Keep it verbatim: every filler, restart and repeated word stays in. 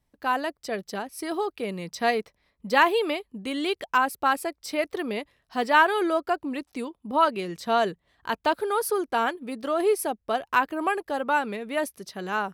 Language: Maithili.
कालक चर्चा सेहो कयने छथि जाहिमे दिल्लीक आसपासक क्षेत्रमे हजारो लोकक मृत्यु भऽ गेल छल आ तखनो सुल्तान विद्रोहीसब पर आक्रमण करबामे व्यस्त छलाह।